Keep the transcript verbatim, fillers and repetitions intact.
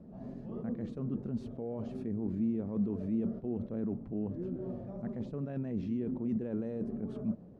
na questão do transporte, ferrovia, rodovia, porto, aeroporto, na questão da energia com hidrelétricas, com